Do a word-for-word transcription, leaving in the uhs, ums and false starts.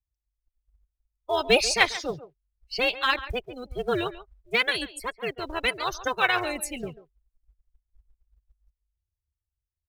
অবিশ্বাস্য! সেই আর্থিক নথিগুলো যেন ইচ্ছাকৃতভাবে নষ্ট করা হয়েছিল।